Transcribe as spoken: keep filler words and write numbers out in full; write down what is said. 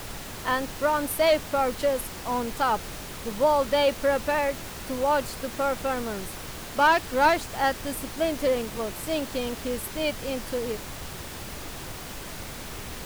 and from safe perches on top the wall they prepared to watch the performance. Bart rushed at the splintering wood, sinking his teeth into it.